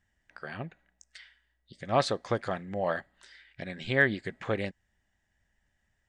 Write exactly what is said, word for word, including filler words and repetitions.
ground. You can also click on more, and in here you could put in